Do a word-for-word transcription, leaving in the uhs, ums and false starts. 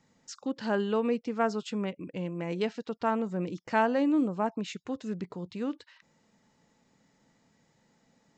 ההתעסקות הלא מיטיבה הזאת שמעייפת אותנו ומעיקה עלינו נובעת משיפוט וביקורתיות